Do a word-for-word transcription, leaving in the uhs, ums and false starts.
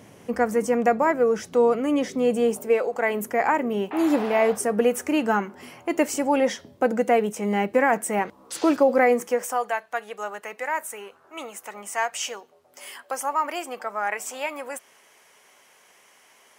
Затем добавил, что нынешние действия украинской армии не являются блицкригом. Это всего лишь подготовительная операция. Сколько украинских солдат погибло в этой операции, министр не сообщил. По словам Резникова, россияне выступили